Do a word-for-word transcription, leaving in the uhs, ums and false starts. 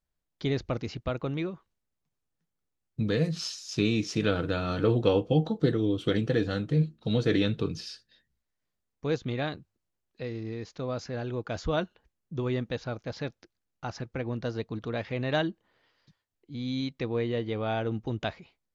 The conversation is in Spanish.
¿Quieres participar conmigo? ¿Ves? Sí, sí, la verdad lo he jugado poco, pero suena interesante. ¿Cómo sería entonces? Pues mira, eh, esto va a ser algo casual. Voy a empezarte a hacer, a hacer preguntas de cultura general y te voy a llevar un puntaje.